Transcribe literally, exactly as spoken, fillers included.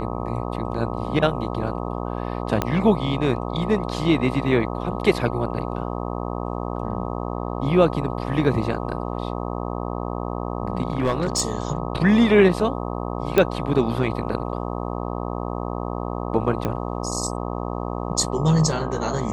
지금 난 이해한 게 있긴 하는 거야. 자, 율곡 이는 이는 기에 내재되어 있고 함께 작용한다 이거야. 이와 기는 분리가 되지 않는다는 것이. 근데 이왕은 그치. 분리를 해서 이가 기보다 우선이 된다는 거야. 뭔 말인지 알아? 그치, 뭔 말인지 아는데 나는